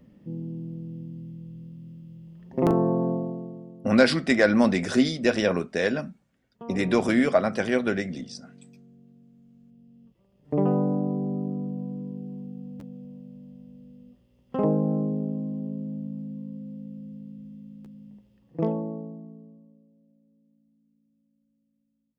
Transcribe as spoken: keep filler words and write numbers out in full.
On ajoute également des grilles derrière l'autel et des dorures à l'intérieur de l'église.